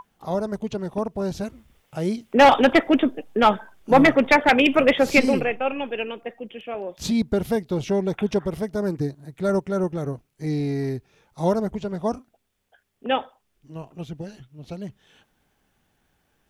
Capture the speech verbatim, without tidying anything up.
¿Ahora me escucha mejor? ¿Puede ser? ¿Ahí? No, no te escucho, no. Vos me escuchás a mí porque yo siento sí. un retorno, pero no te escucho yo a vos. Sí, perfecto, yo lo escucho perfectamente. Claro, claro, claro. Eh, ¿Ahora me escucha mejor? No. No, no se puede, no sale.